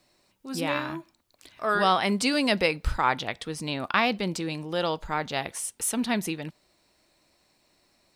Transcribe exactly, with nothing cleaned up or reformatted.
was yeah. new? Or well, and doing a big project was new. I had been doing little projects, sometimes even